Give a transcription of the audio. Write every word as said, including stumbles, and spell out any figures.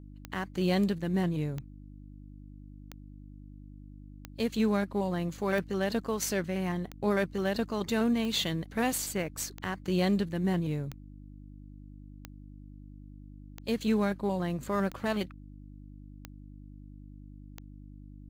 at the end of the menu. If you are calling for a political survey or a political donation, press six at the end of the menu. If you are calling for a credit